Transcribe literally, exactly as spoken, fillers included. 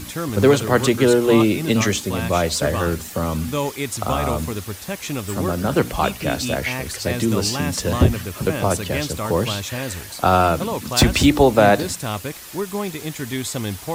But there was particularly interesting advice I heard from um, from another podcast, actually, because I do listen to other podcasts, of course, uh, to people that